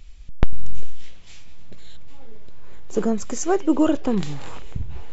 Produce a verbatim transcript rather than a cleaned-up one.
цыганские свадьбы город тамбов